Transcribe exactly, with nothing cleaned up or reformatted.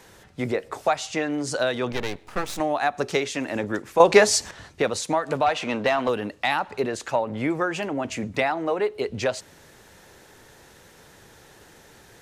You get questions, uh, you'll get a personal application and a group focus. If you have a smart device, you can download an app. It is called YouVersion, and once you download it, it just